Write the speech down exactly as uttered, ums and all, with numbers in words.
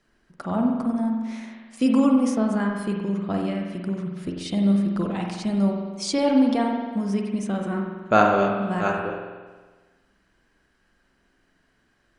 کار میکنم، فیگور میسازم، فیگورهای فیگور فیکشن و فیگور اکشن و شعر میگم، موزیک میسازم. به به به.